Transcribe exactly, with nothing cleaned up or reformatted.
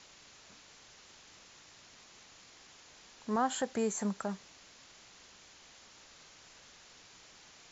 маша песенка